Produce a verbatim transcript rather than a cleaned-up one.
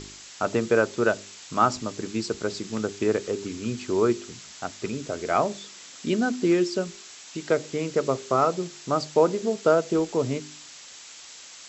A temperatura máxima prevista para segunda-feira é de vinte e oito a trinta graus. E na terça fica quente e abafado, mas pode voltar a ter ocorrência